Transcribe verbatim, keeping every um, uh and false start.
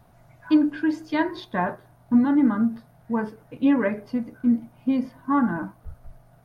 In Kristianstad, a monument was erected in his honor.